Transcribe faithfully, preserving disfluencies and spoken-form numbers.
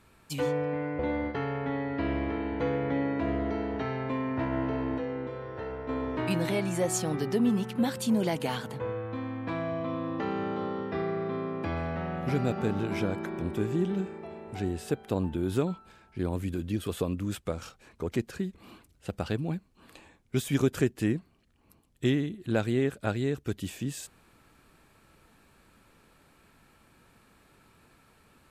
Une réalisation de Dominique Martineau-Lagarde. Je m'appelle Jacques Ponteville, j'ai soixante-douze ans, j'ai envie de dire soixante-douze par coquetterie, ça paraît moins. Je suis retraité et l'arrière-arrière-petit-fils